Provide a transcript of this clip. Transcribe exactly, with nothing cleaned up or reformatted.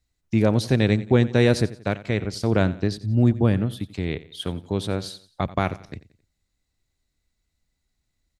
digamos, tener en cuenta y aceptar que hay restaurantes muy buenos y que son cosas aparte.